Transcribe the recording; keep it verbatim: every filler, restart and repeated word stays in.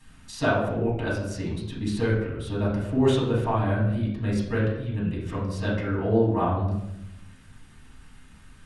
self-warped as it seems to be circular, so that the force of the fire and heat may spread evenly from the center all round